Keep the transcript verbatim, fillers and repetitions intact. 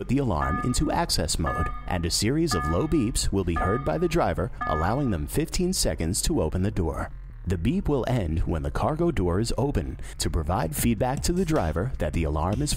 Put the alarm into access mode, and a series of low beeps will be heard by the driver, allowing them fifteen seconds to open the door. The beep will end when the cargo door is open to provide feedback to the driver that the alarm is